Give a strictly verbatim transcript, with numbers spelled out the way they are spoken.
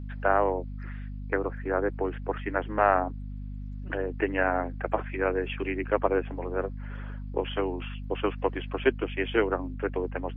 está o que a velocidade pois por si mesma eh, teña capacidade xurídica para desenvolver os seus os seus propios proxectos, e ese é o gran reto que temos